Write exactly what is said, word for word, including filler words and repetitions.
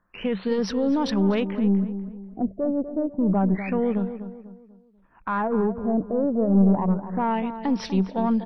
Kisses will not awaken you, and so you take me by the shoulder. I will turn over on the other side and sleep on.